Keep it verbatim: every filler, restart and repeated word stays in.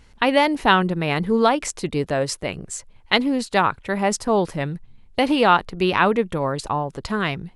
I then found a man who likes to do those things, and whose doctor has told him that he ought to be out of doors all the time.